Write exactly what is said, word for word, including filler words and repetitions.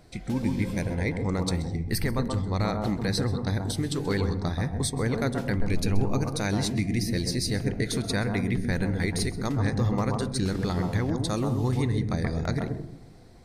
दो degree Fahrenheit होना चाहिए। इसके बाद जो हमारा कंप्रेसर होता है उसमें जो ऑयल होता है उस ऑयल का जो टेम्परेचर वो अगर चालीस डिग्री सेल्सियस या फिर एक सौ चार डिग्री फ़ारेनहाइट से कम है तो हमारा जो चिलर प्लांट है वो चालू हो ही नहीं पाएगा। अगर